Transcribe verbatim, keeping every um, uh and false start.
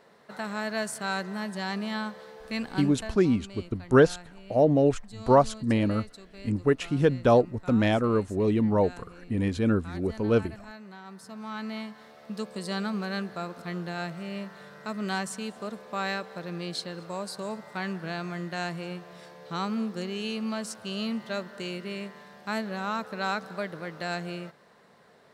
He was pleased with the brisk, almost brusque manner in which he had dealt with the matter of William Roper in his interview with Olivia.